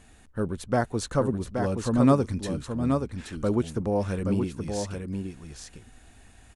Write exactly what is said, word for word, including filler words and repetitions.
Herbert's back was covered Herbert's with blood from another contusion, from another contusion, by which the ball had immediately, the ball had immediately escaped.